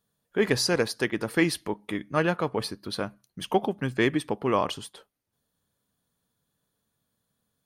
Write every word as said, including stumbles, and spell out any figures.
Kõigest sellest tegi ta Facebooki naljaka postituse, mis kogub nüüd veebis populaarsust.